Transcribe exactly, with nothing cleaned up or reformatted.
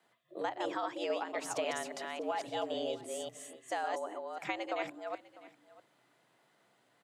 let Eliyahu understand what he needs. So kind of going